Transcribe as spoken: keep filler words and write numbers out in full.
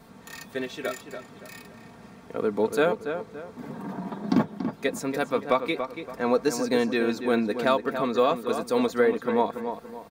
Finish it up. Other bolts out. Get some type of bucket, and what this is going to do is when the caliper comes off, because it's almost ready to come off.